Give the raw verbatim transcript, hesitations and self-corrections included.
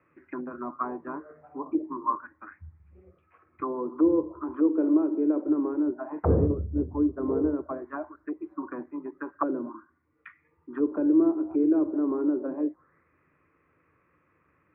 इसके अंदर ना पाया जाए वो इस्म हुआ करता है। तो दो जो कलमा अकेला अपना माना जाहिर करे उसमें कोई ज़माना ना पाया जाए उसे इस्म कहते हैं, जैसे कलमा। जो कलमा अकेला अपना माना जाहिर